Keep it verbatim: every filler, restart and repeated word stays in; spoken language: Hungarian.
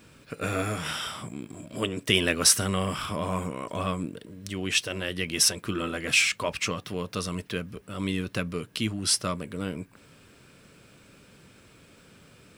hogy tényleg aztán a, a, a Jóistennel egy egészen különleges kapcsolat volt az, amit ő ebből, ami őt ebből kihúzta, meg nagyon